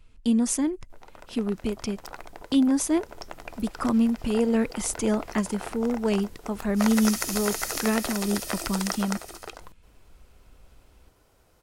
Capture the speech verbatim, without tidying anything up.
"Innocent?" he repeated. "Innocent?" becoming paler still as the full weight of her meaning broke gradually upon him.